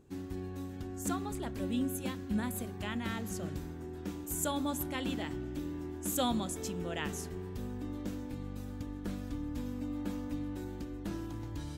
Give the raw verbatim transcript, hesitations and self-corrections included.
Somos la provincia más cercana al sol. Somos calidad. Somos Chimborazo.